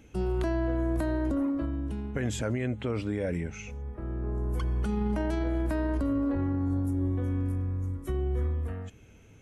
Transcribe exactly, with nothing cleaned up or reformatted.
Pensamientos diarios.